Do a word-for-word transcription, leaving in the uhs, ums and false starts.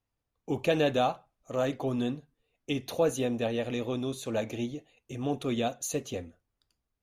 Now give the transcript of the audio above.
Au Canada, Räikkönen est troisième derrière les Renault sur la grille et Montoya septième.